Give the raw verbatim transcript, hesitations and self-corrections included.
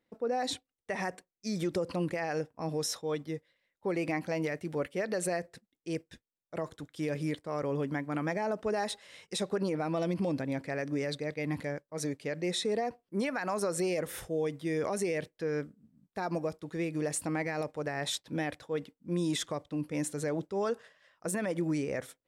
megállapodás. Tehát így jutottunk el ahhoz, hogy kollégánk Lengyel Tibor kérdezett, épp raktuk ki a hírt arról, hogy megvan a megállapodás, és akkor nyilván valamit mondania kellett Gulyás Gergelynek az ő kérdésére. Nyilván az az érv, hogy azért támogattuk végül ezt a megállapodást, mert hogy mi is kaptunk pénzt az é u-tól, az nem egy új érv.